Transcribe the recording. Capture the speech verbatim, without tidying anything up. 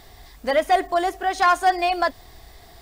दरअसल पुलिस प्रशासन ने मत...